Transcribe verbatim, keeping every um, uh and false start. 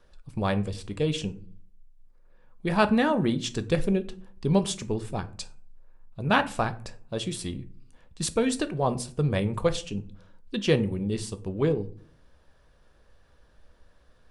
of my investigation. We had now reached a definite, demonstrable fact, and that fact, as you see, disposed at once of the main question, the genuineness of the will.